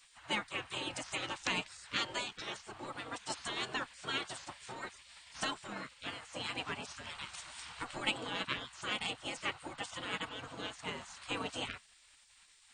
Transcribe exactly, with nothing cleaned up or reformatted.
their campaign to Santa Fe, and they asked the board members to sign their pledge of support. So far, I didn't see anybody sign it. Reporting live outside A P S headquarters tonight, I'm Ana Velazquez, K O A T F.